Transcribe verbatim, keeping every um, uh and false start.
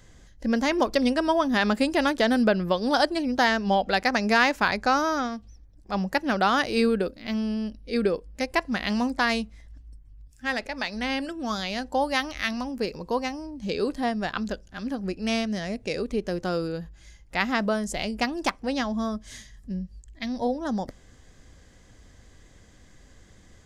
Thì mình thấy một trong những cái mối quan hệ mà khiến cho nó trở nên bền vững là ít nhất chúng ta, một là các bạn gái phải có bằng một cách nào đó yêu được ăn yêu được cái cách mà ăn món Tây. Hay là các bạn nam nước ngoài á, cố gắng ăn món Việt và cố gắng hiểu thêm về ẩm thực ẩm thực Việt Nam này cái kiểu, thì từ từ cả hai bên sẽ gắn chặt với nhau hơn. Ừ, ăn uống là một